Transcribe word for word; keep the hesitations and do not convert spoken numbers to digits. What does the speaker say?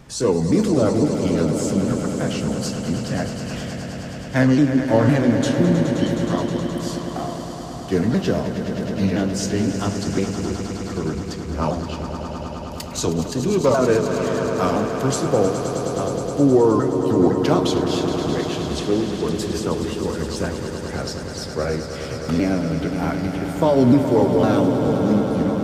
So mid-level and senior professionals in tech having, are having two big problems. Uh, getting a job and staying up to date with current technology. So what to do about it? Uh, first of all, uh, for your job search situation, it's really important to establish your executive presence, right? And uh, if you follow me for a while, you know,